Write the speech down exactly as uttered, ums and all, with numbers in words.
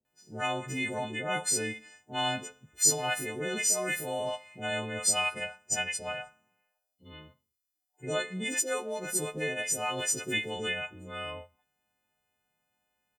allows me to be electric, and so I feel really sorry for Naomi Osaka, tennis player. Mm. Like, you don't want her to appear next to that list of people, do you? No.